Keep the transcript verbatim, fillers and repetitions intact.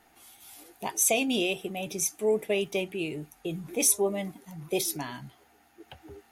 That same year he made his Broadway debut in "This Woman and This Man".